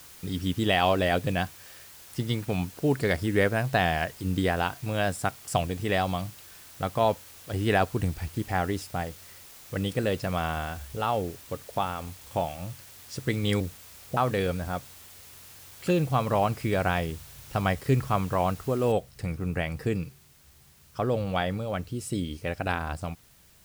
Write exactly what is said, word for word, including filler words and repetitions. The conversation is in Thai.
อี พี ที่แล้วแล้วด้วยนะจริงๆผมพูดเกี่ยวกับ Heat Wave ตั้งแต่อินเดียละเมื่อสักสองเดือนที่แล้วมั้งแล้วก็อาทิตย์ที่แล้วพูดถึงที่ปารีสไปวันนี้ก็เลยจะมาเล่าบทความของ Spring News เล่าเดิมนะครับคลื่นความร้อนคืออะไรทำไมคลื่นความร้อนทั่วโลกถึงรุนแรงขึ้นเขาลงไว้เมื่อวันที่สี่กรกฎาคม